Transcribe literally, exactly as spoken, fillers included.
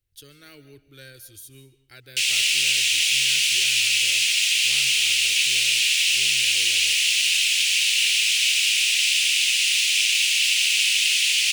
Tsɔ na wo kple susu aɖe kpakple dzitsinya si ana be woanɔ agbe kple wo nɔewo le ɖe